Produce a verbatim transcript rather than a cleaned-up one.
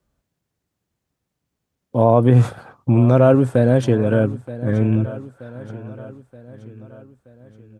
Abi bunlar harbi fena şeyler abi. Yani